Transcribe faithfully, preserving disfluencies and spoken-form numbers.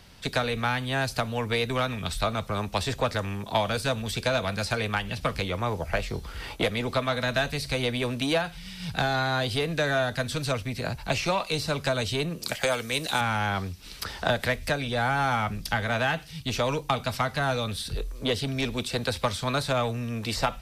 música alemanya està molt bé durant una estona, però no em posis quatre hores de música de bandes alemanyes perquè jo m'avorreixo. I a mi el que m'ha agradat és que hi havia un dia eh, gent de cançons dels Beatles. Això és el que la gent realment eh, eh, crec que li ha agradat, i això el que fa que doncs, hi hagi mil vuit-centes persones a un dissabte